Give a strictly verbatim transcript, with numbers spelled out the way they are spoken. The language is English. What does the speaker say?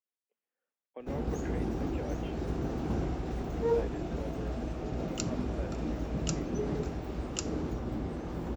Honor portrays a judge who presided over a court of thousands of cases.